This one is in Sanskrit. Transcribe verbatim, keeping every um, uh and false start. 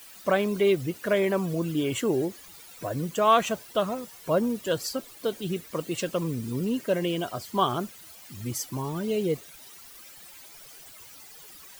प्रैम् डे विक्रयणं मूल्येषु पञ्चाशत्तः पञ्चसप्ततिः प्रतिशतं न्यूनीकरणेन अस्मान् विस्माययत्।